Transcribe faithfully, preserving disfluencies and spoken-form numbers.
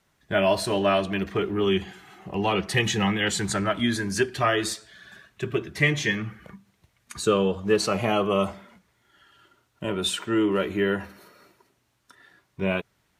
That also allows me to put really a lot of tension on there since I'm not using zip ties to put the tension. So this, I have a I have a screw right here that